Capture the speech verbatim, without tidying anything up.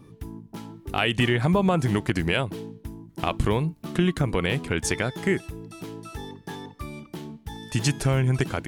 아이디를 한 번만 등록해두면 앞으론 클릭 한 번에 결제가 끝! 디지털 현대카드